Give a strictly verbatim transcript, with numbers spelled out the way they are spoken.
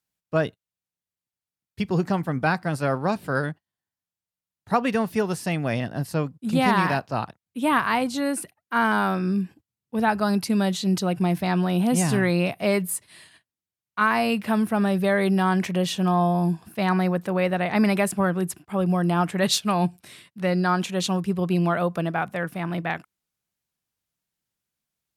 But people who come from backgrounds that are rougher probably don't feel the same way. And so continue yeah. that thought. Yeah, I just, um, without going too much into like my family history, yeah. it's, I come from a very non-traditional family with the way that I, I mean, I guess more, it's probably more now traditional than non-traditional, people being more open about their family background.